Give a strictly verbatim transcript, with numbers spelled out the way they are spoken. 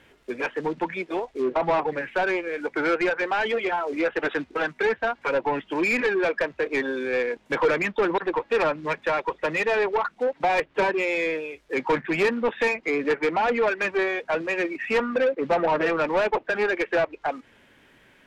desde hace muy poquito. Eh, vamos a comenzar en, en los primeros días de mayo. Ya hoy día se presentó la empresa para construir el, alcanta- el eh, mejoramiento del borde costero. Nuestra costanera de Huasco va a estar eh, eh, construyéndose eh, desde mayo al mes de al mes de diciembre. Eh, vamos a tener una nueva costanera que se va a